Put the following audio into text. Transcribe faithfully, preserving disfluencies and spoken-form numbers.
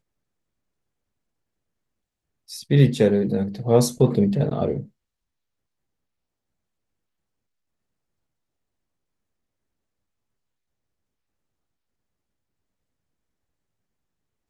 スピリチュアルじゃなくて、パワースポットみたいなのある？